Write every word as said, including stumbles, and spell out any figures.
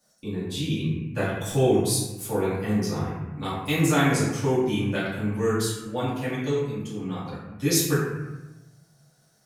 in a gene that codes for an enzyme. Now, enzyme is a protein that converts one chemical into another. This